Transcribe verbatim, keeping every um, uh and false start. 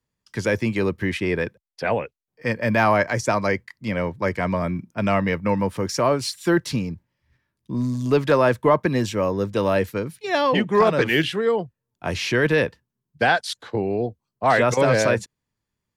because I think you'll appreciate it. Tell it. And, and now I, I sound like, you know, like I'm on An Army of Normal Folks. So I was thirteen, lived a life, grew up in Israel, lived a life of, you know. You grew up of, in Israel? I sure did. That's cool. All right, just go outside. Ahead.